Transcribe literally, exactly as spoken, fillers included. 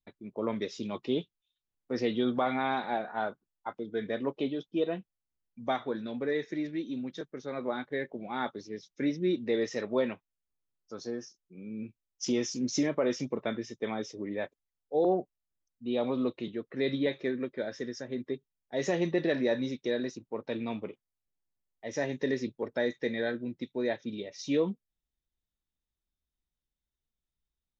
aquí en Colombia, sino que pues ellos van a, a, a, a, pues, vender lo que ellos quieran bajo el nombre de Frisbee y muchas personas van a creer como, ah, pues si es Frisbee, debe ser bueno. Entonces, mmm, sí, es, sí me parece importante ese tema de seguridad. O, digamos, lo que yo creería que es lo que va a hacer esa gente, a esa gente en realidad ni siquiera les importa el nombre. A esa gente les importa es tener algún tipo de afiliación